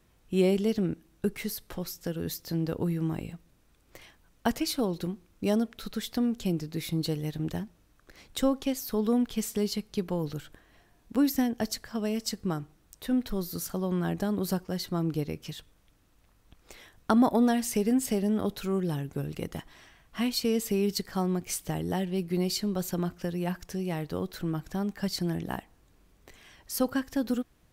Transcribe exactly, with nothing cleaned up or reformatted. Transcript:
Yeğlerim öküz postları üstünde uyumayı. Ateş oldum, yanıp tutuştum kendi düşüncelerimden. Çoğu kez soluğum kesilecek gibi olur. Bu yüzden açık havaya çıkmam. Tüm tozlu salonlardan uzaklaşmam gerekir. Ama onlar serin serin otururlar gölgede. Her şeye seyirci kalmak isterler ve güneşin basamakları yaktığı yerde oturmaktan kaçınırlar. Sokakta durup